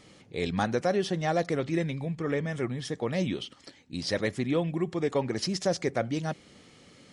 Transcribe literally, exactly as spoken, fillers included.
El mandatario señala que no tiene ningún problema en reunirse con ellos y se refirió a un grupo de congresistas que también han